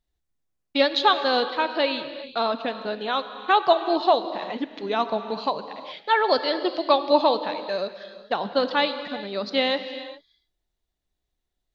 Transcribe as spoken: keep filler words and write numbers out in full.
原创的它可以呃选择你要它要公布后台还是不要公布后台。那如果今天是不公布后台的角色，它可能有些